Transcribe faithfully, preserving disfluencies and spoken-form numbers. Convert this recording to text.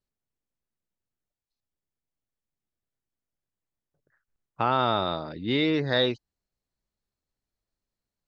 हाँ ये है।